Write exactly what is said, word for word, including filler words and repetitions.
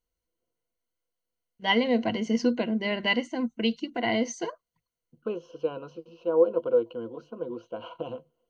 Dale, me parece súper. ¿De verdad eres tan friki para esto? Pues, o sea, no sé si sea bueno, pero de que me gusta, me gusta.